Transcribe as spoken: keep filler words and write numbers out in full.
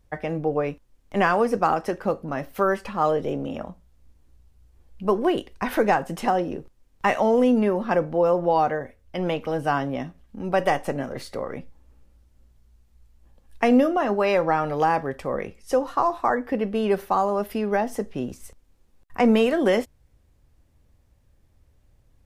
American boy, and I was about to cook my first holiday meal. But wait, I forgot to tell you, I only knew how to boil water and make lasagna, but that's another story. I knew my way around a laboratory, so how hard could it be to follow a few recipes? I made a list